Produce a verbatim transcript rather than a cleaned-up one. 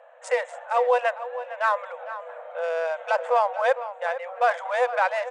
سيس اولا نعملوا بلاتفورم ويب يعني باج ويب عليه